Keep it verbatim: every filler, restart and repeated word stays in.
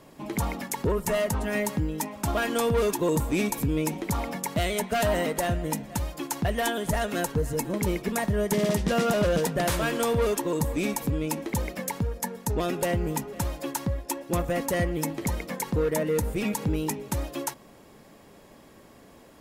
ó fẹ́ trend ni pánówó kò fit mi ẹ̀yin kọ́ ẹ̀dá mi ọlọ́run ṣàmà pèsè fún mi kí má dúró dé lọ́wọ́ ọ̀tá pánówó kò fit mi wọ́n bẹ́ ni wọ́n fẹ́ tẹ́ ni kò dẹ̀ lè fit mi.